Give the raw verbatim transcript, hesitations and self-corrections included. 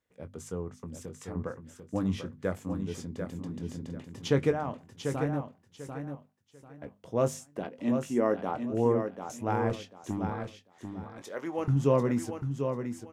episode from September. One you should definitely listen to. To check it out. To check it out. Sign up at plus dot n p r dot org slash slash. And to everyone who's already who's already